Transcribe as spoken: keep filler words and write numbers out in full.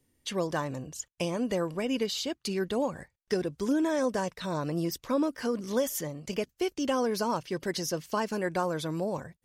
natural diamonds, and they're ready to ship to your door. Go to Blue Nile dot com and use promo code LISTEN to get fifty dollars off your purchase of five hundred dollars or more.